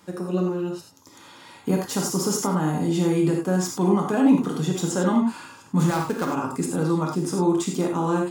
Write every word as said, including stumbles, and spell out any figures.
Takovouhle možnost. Jak často se stane, že jdete spolu na trénink, protože přece jenom možná jste kamarádky s Terezou Martincovou určitě, ale